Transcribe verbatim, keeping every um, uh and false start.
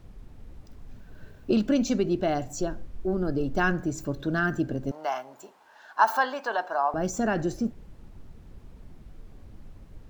Il principe di Persia, uno dei tanti sfortunati pretendenti, ha fallito la prova e sarà giustiziato